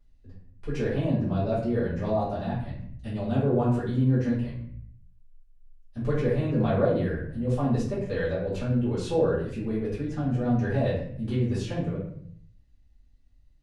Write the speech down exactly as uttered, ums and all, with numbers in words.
Put your hand in my left ear and draw out the napkin, and you'll never want for eating or drinking. And put your hand in my right ear, and you'll find a stick there that will turn into a sword if you wave it three times around your head and give you the strength of it.